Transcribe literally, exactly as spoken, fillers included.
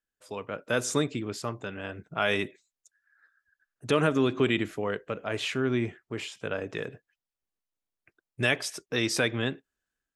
floor, but that Slinky was something, man. I don't have the liquidity for it, but I surely wish that I did. Next, a segment